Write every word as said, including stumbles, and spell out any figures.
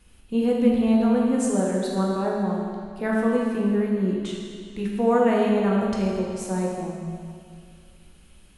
He had been handling his letters one by one, carefully fingering each, before laying it on the table beside him.